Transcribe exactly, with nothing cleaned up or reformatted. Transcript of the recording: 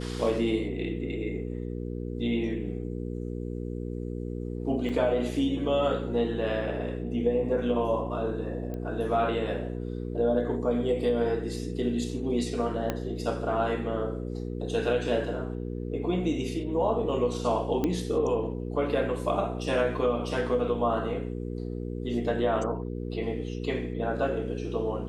poi di, di, di pubblicare il film, nel, di venderlo alle, alle, varie, alle varie compagnie che, che lo distribuiscono, a Netflix, a Prime, eccetera eccetera. E quindi di film nuovi non lo so. Ho visto qualche anno fa c'era ancora, c'è ancora domani, in italiano, che, mi, che in realtà mi è piaciuto molto.